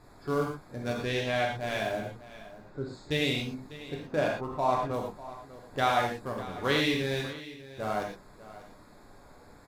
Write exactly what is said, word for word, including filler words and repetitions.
Sure. And that they have had sustained success. We're talking about guys from Raven, guys